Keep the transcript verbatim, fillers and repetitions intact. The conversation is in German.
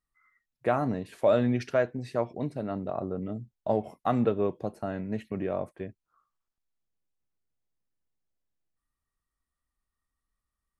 Gar nicht. Vor allem, die streiten sich ja auch untereinander alle, ne? Auch andere Parteien, nicht nur die AfD.